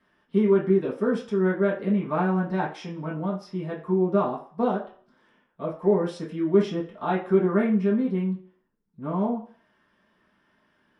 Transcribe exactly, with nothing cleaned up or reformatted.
He would be the first to regret any violent action when once he had cooled off, but, of course, if you wish it, I could arrange a meeting. No?